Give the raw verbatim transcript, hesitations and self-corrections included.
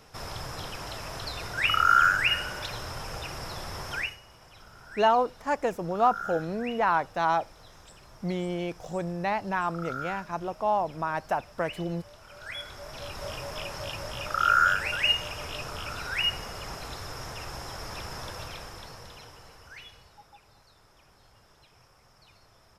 แล้วถ้าเกิดสมมุติว่าผมอยากจะมีคนแนะนำอย่างเงี้ยครับแล้วก็มาจัดประชุม